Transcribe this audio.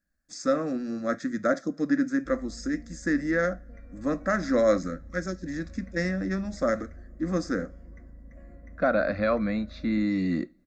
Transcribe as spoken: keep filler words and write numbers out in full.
uma atividade que eu poderia dizer para você que seria vantajosa, mas eu acredito que tenha e eu não saiba. E você? Cara, realmente